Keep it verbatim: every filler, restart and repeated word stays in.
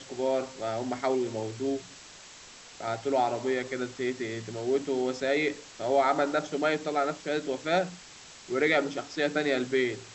كبار، فهم حاولوا يموتوه، بعتوا له عربيه كده تموته وهو سايق، فهو عمل نفسه ميت، طلع نفسه شهاده وفاه ورجع بشخصيه تانية البيت.